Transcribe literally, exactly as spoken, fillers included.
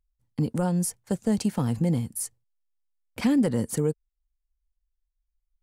and it runs for thirty-five minutes. Candidates are